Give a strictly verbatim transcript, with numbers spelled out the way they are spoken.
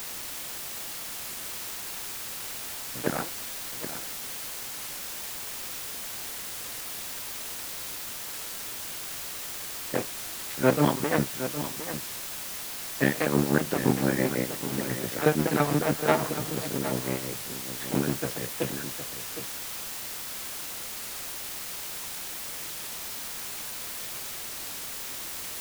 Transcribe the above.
Si no toman bien, si no toman bien. En un momento como de que salen de la onda de trabajo, la persona que comenta esto, comenta esto.